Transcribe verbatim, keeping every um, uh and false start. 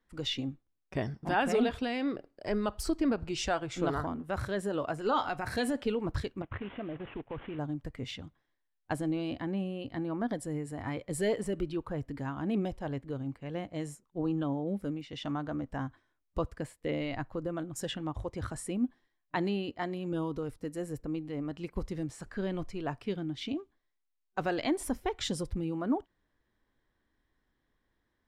מפגשים. כן, ואז okay. הולך להם, הם מבסוטים בפגישה הראשונה. נכון, ואחרי זה לא. אז לא, ואחרי זה כאילו מתחיל, מתחיל שם איזשהו קושי להרים את הקשר. אז אני, אני, אני אומרת, זה, זה, זה, זה בדיוק האתגר. אני מתה על אתגרים כאלה, as we know, ומי ששמע גם את הפודקאסט הקודם על נושא של מערכות יחסים, אני, אני מאוד אוהבת את זה, זה תמיד מדליק אותי ומסקרן אותי להכיר אנשים, אבל אין ספק שזאת מיומנות.